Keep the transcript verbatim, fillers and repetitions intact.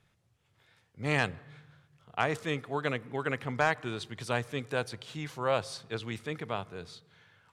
Man, I think we're going to we're going to come back to this because I think that's a key for us as we think about this.